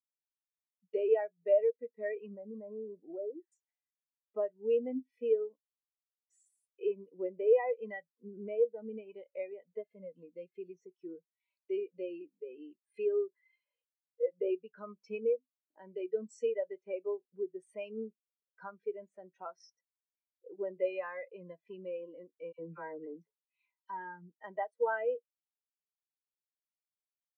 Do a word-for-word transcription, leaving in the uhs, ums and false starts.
they are better prepared in many, many ways. But women feel in when they are in a male-dominated area, definitely they feel insecure. They they they feel they become timid, and they don't sit at the table with the same confidence and trust when they are in a female in, in environment. Um, and that's why